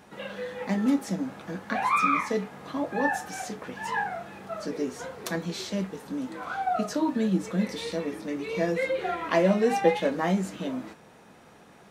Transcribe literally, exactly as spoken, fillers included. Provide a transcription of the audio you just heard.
I met him and asked him, I said, How, what's the secret to this? And he shared with me. He told me he's going to share with me because I always patronize him.